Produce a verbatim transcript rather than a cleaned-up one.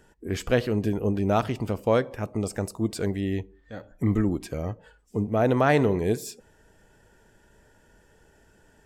Sprech und, den, und die Nachrichten verfolgt, hat man das ganz gut irgendwie ja. im Blut. Ja. Und meine Meinung ist,